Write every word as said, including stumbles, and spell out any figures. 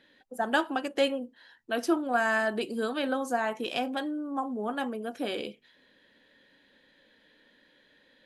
giám đốc marketing. Nói chung là định hướng về lâu dài thì em vẫn mong muốn là mình có thể